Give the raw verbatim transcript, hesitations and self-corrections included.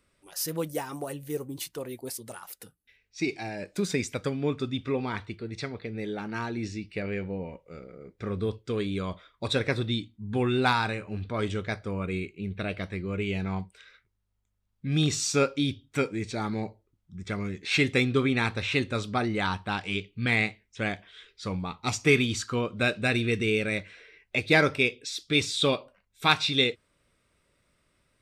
se vogliamo, è il vero vincitore di questo draft. Sì, eh, tu sei stato molto diplomatico, diciamo che nell'analisi che avevo eh, prodotto io ho cercato di bollare un po' i giocatori in tre categorie, no? Miss, hit, diciamo, diciamo scelta indovinata, scelta sbagliata e me, cioè insomma asterisco da, da rivedere. È chiaro che spesso facile